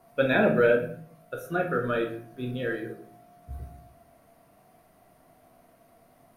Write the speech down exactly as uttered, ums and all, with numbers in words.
Banana bread? A sniper might be near you.